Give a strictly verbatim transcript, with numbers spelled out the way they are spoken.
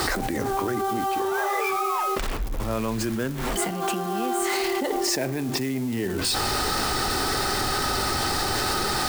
Could be a great weekend. How long's it been? Seventeen years. Seventeen years.